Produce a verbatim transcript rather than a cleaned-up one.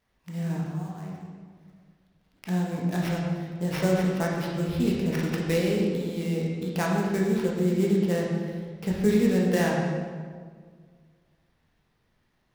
Ja, nej. Øhm, altså, jeg sad så faktisk blevet helt kastet tilbage i, øh, i gamle følelser, fordi jeg virkelig kan, kan følge den der